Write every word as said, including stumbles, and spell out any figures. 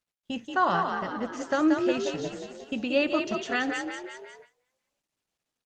He thought that with some patience he'd be able to transfer